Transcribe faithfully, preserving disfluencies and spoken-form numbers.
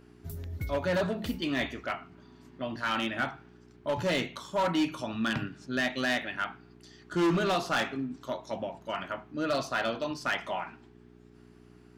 โอเคแล้วผมคิดยังไงเกี่ยวกับรองเท้านี้นะครับโอเคข้อดีของมันแรกๆนะครับคือเมื่อเราใส่ขอขอบอกก่อนนะครับเมื่อเราใส่เราต้องใส่ก่อน